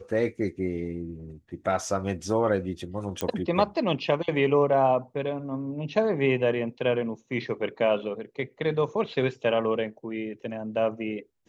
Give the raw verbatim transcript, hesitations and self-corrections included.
te che, che ti passa mezz'ora e dici, ma non c'ho più Senti, ma tempo. te non c'avevi l'ora per, non, non c'avevi da rientrare in ufficio per caso? Perché credo forse questa era l'ora in cui te ne andavi